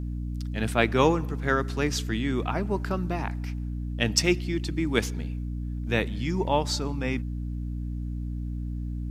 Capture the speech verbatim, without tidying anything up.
And if I go and prepare a place for you, I will come back and take you to be with me, that you also may